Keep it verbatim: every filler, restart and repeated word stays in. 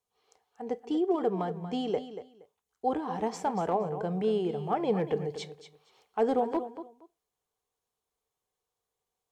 அந்த தீவோட மத்தியில ஒரு அரச மரம் கம்பீரமா நின்னுட்டு இருந்துச்சு. அது ரொம்ப